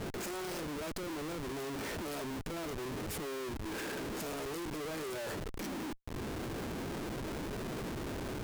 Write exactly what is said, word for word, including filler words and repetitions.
And I told my mother, man, I'm proud of him for uh, leading the way there.